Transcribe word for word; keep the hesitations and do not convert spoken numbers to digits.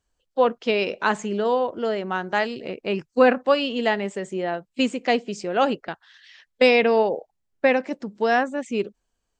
porque así lo, lo demanda el, e- el cuerpo y, y la necesidad física y fisiológica. Pero, pero que tú puedas decir,